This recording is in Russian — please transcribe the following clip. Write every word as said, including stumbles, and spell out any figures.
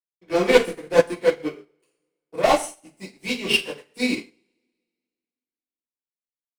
Галвет, это когда ты как бы раз, и ты видишь, как ты